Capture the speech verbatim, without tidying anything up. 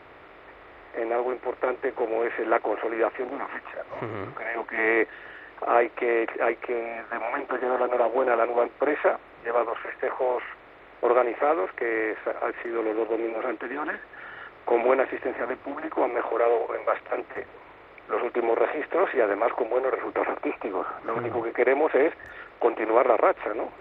en algo importante como es la consolidación de una fecha, ¿no? Uh-huh. Yo creo que hay que hay que de momento llevar la enhorabuena a la nueva empresa. Lleva dos festejos organizados que han sido los dos domingos anteriores, con buena asistencia de público, han mejorado en bastante los últimos registros y además con buenos resultados artísticos. Lo único que queremos es continuar la racha, ¿no?